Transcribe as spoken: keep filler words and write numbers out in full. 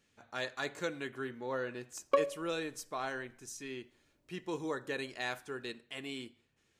I, I couldn't agree more, and it's it's really inspiring to see people who are getting after it in any